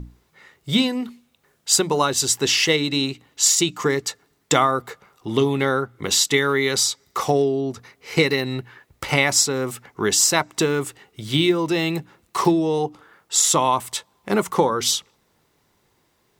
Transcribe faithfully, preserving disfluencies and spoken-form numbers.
Yin symbolizes the shady, secret, dark, lunar, mysterious, cold, hidden, passive, receptive, yielding, cool, soft, and of course,